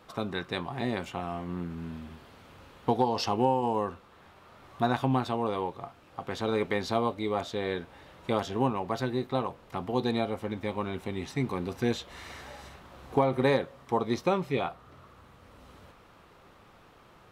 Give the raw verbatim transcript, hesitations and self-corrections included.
Bastante el tema, ¿eh? O sea, mmm, poco sabor, me ha dejado un mal sabor de boca, a pesar de que pensaba que iba a ser, que iba a ser bueno. Lo que pasa es que, claro, tampoco tenía referencia con el Fenix cinco, entonces, ¿cuál creer? Por distancia,